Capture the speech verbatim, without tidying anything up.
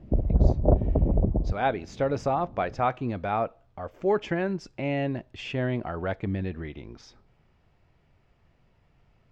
Thanks. So Abby, start us off by talking about our four trends and sharing our recommended readings.